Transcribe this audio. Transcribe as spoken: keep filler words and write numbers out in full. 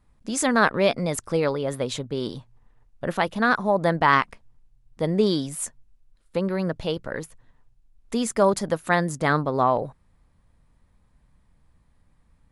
These are not written as clearly as they should be, but if I cannot hold them back, then these, fingering the papers, these go to the friends down below.